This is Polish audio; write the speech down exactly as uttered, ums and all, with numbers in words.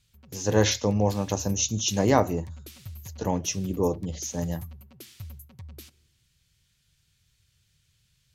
Zresztą można czasem śnić na jawie, wtrącił niby od niechcenia.